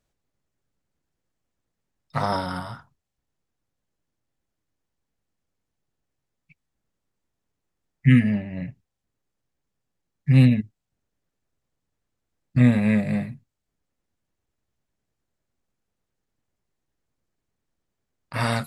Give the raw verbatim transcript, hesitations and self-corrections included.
ああ、うんうんうん。うん、うんうんうん。ああ、